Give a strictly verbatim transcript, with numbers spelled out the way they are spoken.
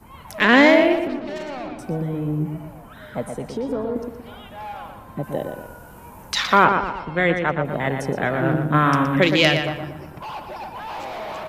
I was playing at six years old at the top, very top of the Attitude Era. Um, pretty yeah.